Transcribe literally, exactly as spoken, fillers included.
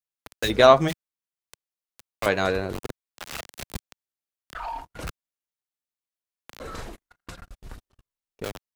You get off me? Right now I didn't have to.